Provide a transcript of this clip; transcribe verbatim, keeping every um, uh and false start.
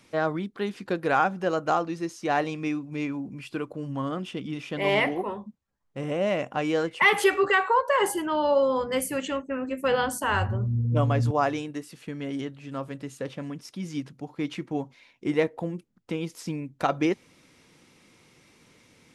É, a Ripley fica grávida, ela dá à luz esse alien meio, meio mistura com humano che- e xenomorfo. Eco. É, aí ela, É tipo. tipo o que acontece no, nesse último filme que foi lançado. Não, mas o alien desse filme aí de noventa e sete é muito esquisito, porque, tipo, ele é como. Tem, assim, cabeça